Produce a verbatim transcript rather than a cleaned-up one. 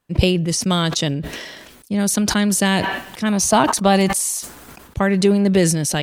paid this much. And, you know, sometimes that kind of sucks, but it's part of doing the business, I